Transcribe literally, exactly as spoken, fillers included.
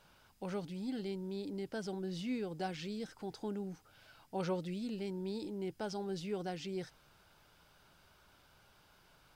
Aujourd'hui, l'ennemi n'est pas en mesure d'agir contre nous. Aujourd'hui, l'ennemi n'est pas en mesure d'agir